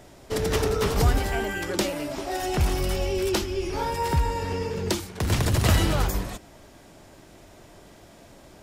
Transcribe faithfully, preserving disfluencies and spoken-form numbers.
One enemy remaining.